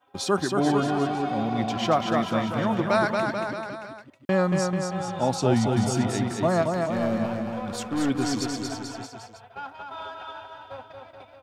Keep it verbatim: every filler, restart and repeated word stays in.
the circuit board. I want to get your shot shot thing here on the back. And also, you can see a clamp and a screw. This is